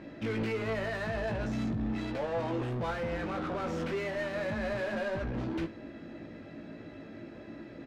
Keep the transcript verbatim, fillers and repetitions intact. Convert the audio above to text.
чудес, он в поэмах воспет.